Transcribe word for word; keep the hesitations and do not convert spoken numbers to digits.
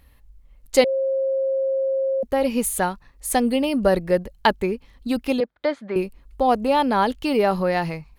ਜ਼ਿਆਦਾਤਰ ਹਿੱਸਾ ਸੰਘਣੇ ਬਰਗਦ ਅਤੇ ਯੂਕੇਲਿਪਟਸ ਦੇ ਪੌਦਿਆਂ ਨਾਲ ਘਿਰਿਆ ਹੋਇਆ ਹੈ।